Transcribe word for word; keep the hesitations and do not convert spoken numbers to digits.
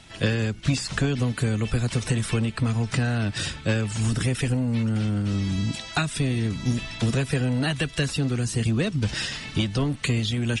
Euh, puisque donc euh, l'opérateur téléphonique marocain euh, voudrait faire une euh, a fait voudrait faire une adaptation de la série web, et donc euh, j'ai eu la